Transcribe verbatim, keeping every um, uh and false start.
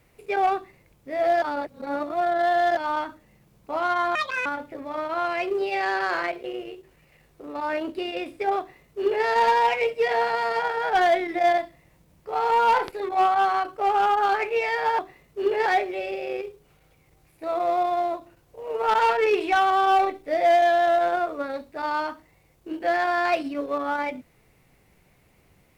сделанного потворняли, ланьки все мерзели, косва коряли, соловья тылта бьет.